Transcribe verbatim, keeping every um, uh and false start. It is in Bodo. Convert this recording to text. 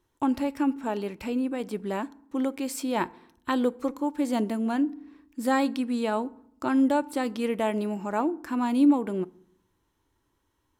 अन्थाइ खाम्फा लिरथाइनि बायदिब्ला पुलकेशीया आलुपफोरखौ फेजेनदोंमोन, जाय गिबियाव कदंब जागिरदारनि महराव खामानि मावदोंमोन।